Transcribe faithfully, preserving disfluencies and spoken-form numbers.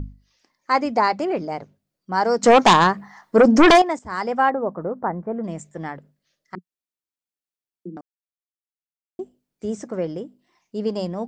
అది దాటి వెళ్ళారు. మరో చోట వృద్ధుడైన సాలెవాడు ఒకడు పంచెలు నేస్తున్నాడు. తీసుకువెళ్ళి, ఇవి నేను